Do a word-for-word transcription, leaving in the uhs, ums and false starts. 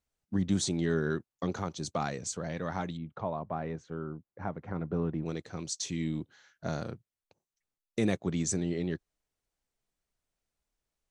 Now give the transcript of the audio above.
reducing your unconscious bias, right? Or how do you call out bias or have accountability when it comes to uh, inequities in your, in your